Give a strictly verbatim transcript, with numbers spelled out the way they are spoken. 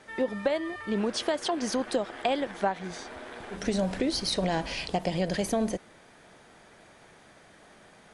urbaine, les motivations des auteurs, elles, varient. De plus en plus, et sur la, la période récente,